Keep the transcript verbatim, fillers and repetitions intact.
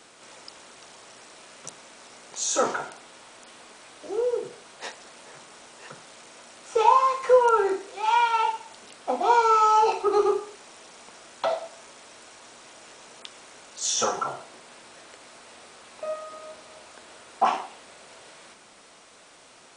Circle. Mm. Circle. Yeah. Circle.